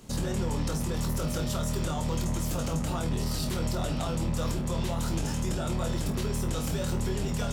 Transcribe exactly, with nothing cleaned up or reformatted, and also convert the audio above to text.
Und das Match dann sein Scheißgelaber, du bist verdammt peinlich. Ich könnte ein Album darüber machen, wie langweilig du bist, und das wäre weniger